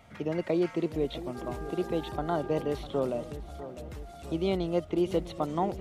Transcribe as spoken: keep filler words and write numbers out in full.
இது வந்து கையை திருப்பி வச்சு பண்ணுறோம். திருப்பி வச்சு பண்ணால் அது பேர் ரெஸ்ட் ரோலர். இதையும் நீங்கள் த்ரீ செட்ஸ் பண்ணோம்.